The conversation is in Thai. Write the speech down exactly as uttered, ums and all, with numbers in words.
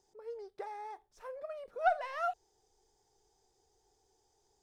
ไม่มีแกฉันก็ไม่มีเพื่อนแล้ว